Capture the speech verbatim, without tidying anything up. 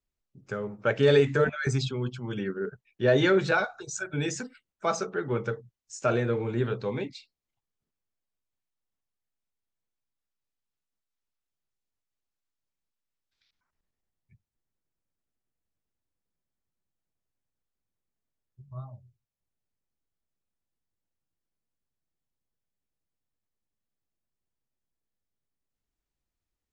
Então, para quem é leitor, não existe um último livro. E aí eu já pensando nisso, faço a pergunta: você está lendo algum livro atualmente? Uau.